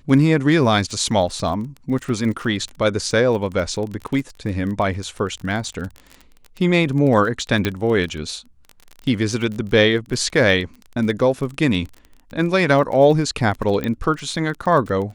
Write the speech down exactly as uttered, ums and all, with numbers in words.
When he had realized a small sum, which was increased by the sale of a vessel bequeathed to him by his first master, he made more extended voyages. He visited the Bay of Biscay and the Gulf of Guinea, and laid out all his capital in purchasing a cargo